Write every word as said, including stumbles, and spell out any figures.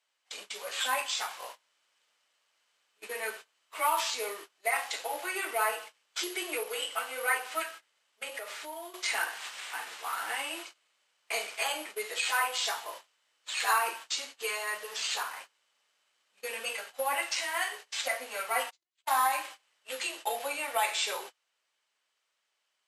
into a side shuffle. You're going to cross your left over your right, keeping your weight on your right foot. Make a full turn. Unwind and end with a side shuffle. Side together, side. You're going to make a quarter turn, stepping your right side, looking over your right shoulder.